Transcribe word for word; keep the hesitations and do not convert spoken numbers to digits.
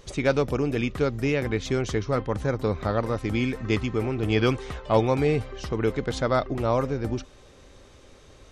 Investigado por un delito de agresión sexual. Por certo, a Garda Civil detivo en Mondoñedo a un home sobre o que pesaba unha orde de busca